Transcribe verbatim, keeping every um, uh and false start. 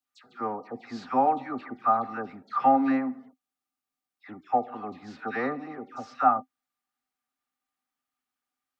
questo episodio che parla di come il popolo di Israele è passato